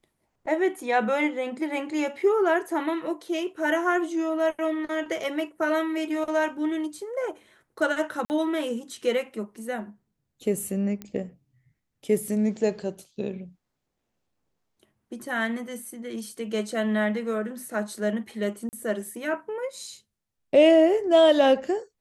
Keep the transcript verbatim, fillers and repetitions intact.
Evet ya, böyle renkli renkli yapıyorlar, tamam okey, para harcıyorlar, onlar da emek falan veriyorlar bunun için de bu kadar kaba olmaya hiç gerek yok Gizem. Kesinlikle. Kesinlikle katılıyorum. Bir tanesi de işte geçenlerde gördüm, saçlarını platin sarısı yapmış. E ne alaka?